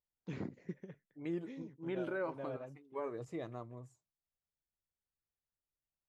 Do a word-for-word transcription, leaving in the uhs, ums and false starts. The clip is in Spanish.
Mil, mil Una, reos una contra gran. cien guardias, sí ganamos.